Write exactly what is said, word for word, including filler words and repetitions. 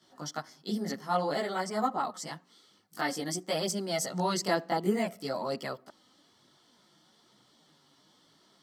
koska ihmiset haluaa erilaisia vapauksia. Kai siinä sitten esimies voisi käyttää direktio-oikeutta.